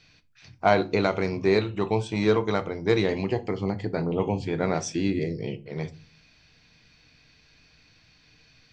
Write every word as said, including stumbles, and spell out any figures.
Al, el aprender, yo considero que el aprender, y hay muchas personas que también lo consideran así en, en, en